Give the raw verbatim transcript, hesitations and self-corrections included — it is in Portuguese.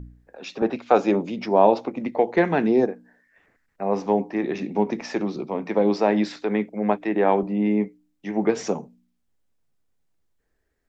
a gente vai ter que fazer um vídeo aulas, porque de qualquer maneira elas vão ter, vão ter que ser, a gente vai usar isso também como material de divulgação.